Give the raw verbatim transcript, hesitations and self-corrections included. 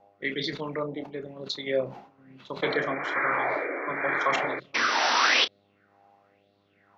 এই বেশি phone tone টিপলে তোমার হচ্ছে গিয়া চোখের যে সমস্যা হয়, কম চশমা